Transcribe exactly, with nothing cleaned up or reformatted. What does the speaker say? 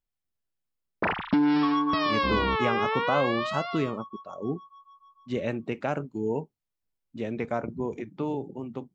Gitu. Yang aku tahu, satu yang aku tahu, J N T Cargo, J N T Cargo itu untuk